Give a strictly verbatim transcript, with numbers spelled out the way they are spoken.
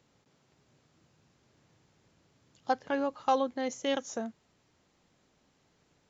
отрывок холодное сердце